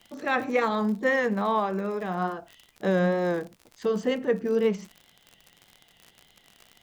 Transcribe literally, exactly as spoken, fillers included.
contrariante, no? Allora eh, sono sempre più restrittive